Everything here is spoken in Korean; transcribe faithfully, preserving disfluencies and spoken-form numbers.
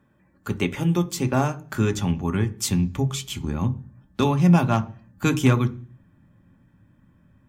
그때 편도체가 그 정보를 증폭시키고요. 또 해마가 그 기억을